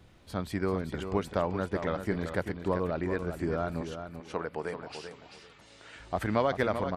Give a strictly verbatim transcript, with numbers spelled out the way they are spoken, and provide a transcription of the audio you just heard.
han sido en respuesta a unas declaraciones que ha efectuado la líder de Ciudadanos sobre Podemos. Afirmaba que la formación